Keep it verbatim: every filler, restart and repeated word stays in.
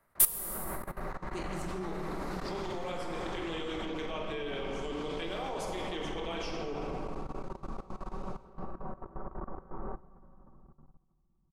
В жодному разі не потрібно його викидати в контейнера, оскільки в подальшому